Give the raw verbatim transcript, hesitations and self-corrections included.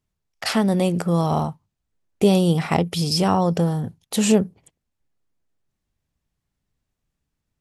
看的那个电影还比较的，就是